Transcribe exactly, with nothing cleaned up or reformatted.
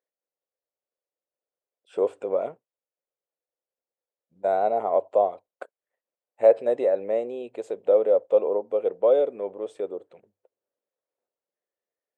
شُفت بقى؟ ده أنا هاقطّعك. هات نادي ألماني كسب دوري أبطال أوروبا غير بايرن وبروسيا دورتموند.